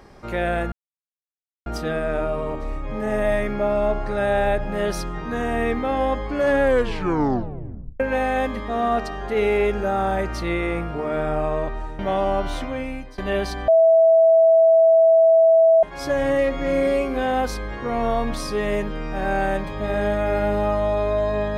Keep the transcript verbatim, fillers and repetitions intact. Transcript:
can tell. Name of gladness, name of pleasure, and heart delighting well. Name of sweetness, saving us from sin and hell.